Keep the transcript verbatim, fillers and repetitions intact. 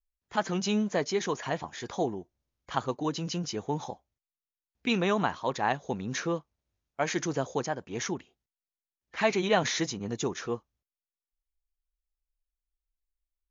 他曾经在接受采访时透露，他和郭晶晶结婚后，并没有买豪宅或名车，而是住在霍家的别墅里，开着一辆十几年的旧车。